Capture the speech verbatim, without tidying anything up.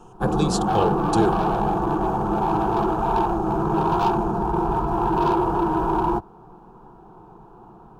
At least hold do.